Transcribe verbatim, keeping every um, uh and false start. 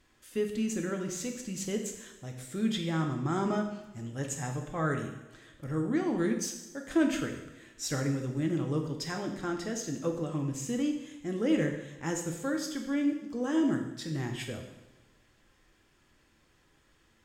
fifties and early sixties hits like Fujiyama Mama and Let's Have a Party. But her real roots are country, starting with a win in a local talent contest in Oklahoma City, and later as the first to bring glamour to Nashville.